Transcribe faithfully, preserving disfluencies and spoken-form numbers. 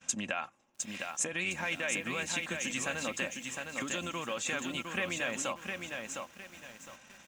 습니다. 세르히 하이다이 루하시크 주지사는 어제 교전으로 러시아군이 크레미나에서